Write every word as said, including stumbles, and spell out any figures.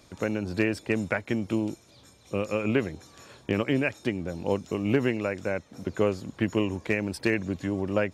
Independence Days came back into uh, uh, living, you know, enacting them or, or living like that, because people who came and stayed with you would like